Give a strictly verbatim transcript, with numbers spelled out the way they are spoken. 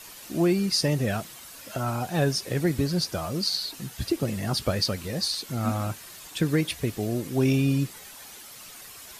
we sent out, uh, as every business does, particularly in our space, I guess, uh, to reach people, we